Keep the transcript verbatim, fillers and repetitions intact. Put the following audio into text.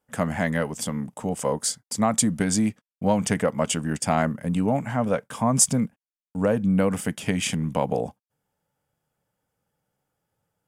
come hang out with some cool folks. It's not too busy, won't take up much of your time, and you won't have that constant red notification bubble.